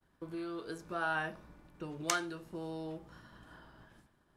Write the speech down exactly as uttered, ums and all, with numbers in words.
Review is by the wonderful